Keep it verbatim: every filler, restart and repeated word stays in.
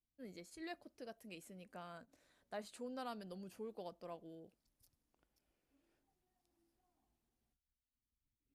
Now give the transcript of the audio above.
이제 실내 코트 같은 게 있으니까 날씨 좋은 날 하면 너무 좋을 것 같더라고.